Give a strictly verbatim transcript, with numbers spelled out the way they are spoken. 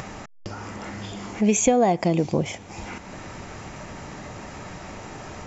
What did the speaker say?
веселая ка любовь.